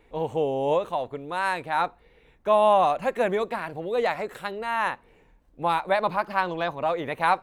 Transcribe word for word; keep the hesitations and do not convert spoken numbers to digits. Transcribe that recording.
โอ้โหขอบคุณมากครับก็ถ้าเกิดมีโอกาสผมก็อยากให้ครั้งหน้ามาแวะมาพักทางโรงแรมของเราอีกนะครับ